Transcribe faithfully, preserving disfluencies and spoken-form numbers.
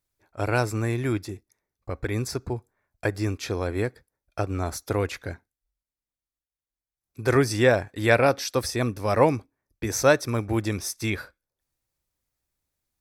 Разные люди по принципу «один человек, одна строчка». Друзья, я рад, что всем двором писать мы будем стих.